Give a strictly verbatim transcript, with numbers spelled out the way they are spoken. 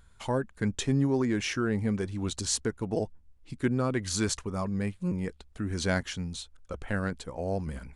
heart continually assuring him that he was despicable, he could not exist without making it, through his actions, apparent to all men.